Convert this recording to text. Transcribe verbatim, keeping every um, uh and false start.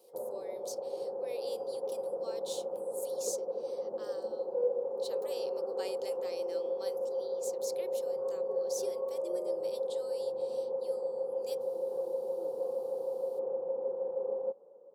platforms wherein you can watch movies. Um, Siyempre, magbabayad lang tayo ng monthly subscription. Tapos, yun, pwede mo nang ma-enjoy yung net